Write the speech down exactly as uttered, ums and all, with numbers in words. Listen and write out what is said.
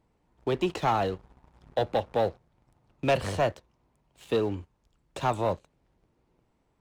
Wedi cael o bobl. Merched. Ffilm. Cafodd.